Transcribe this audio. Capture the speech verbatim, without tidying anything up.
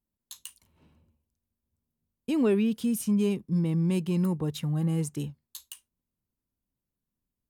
Ị nwere ike itinye mmemme gị n'ụbọchị Wenesde.